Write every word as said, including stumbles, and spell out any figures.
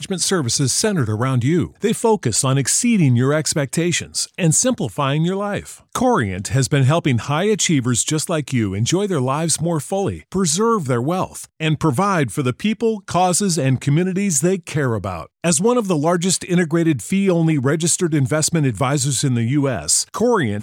services centered around you. They focus on exceeding your expectations and simplifying your life. Corient has been helping high achievers just like you enjoy their lives more fully, preserve their wealth, and provide for the people, causes, and communities they care about. As one of the largest integrated fee-only registered investment advisors in the U S, Corient